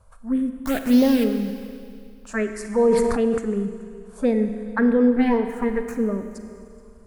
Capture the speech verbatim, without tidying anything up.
We get known. Drake's voice came to me, thin and unreal through the tumult.